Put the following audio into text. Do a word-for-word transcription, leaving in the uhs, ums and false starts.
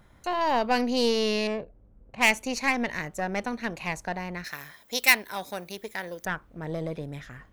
ก็บางทีแคสที่ใช่มันอาจจะไม่ต้องทำแคสก็ได้นะคะพี่กันเอาคนที่พี่กันรู้จักมาเล่นเลยดีไหมคะ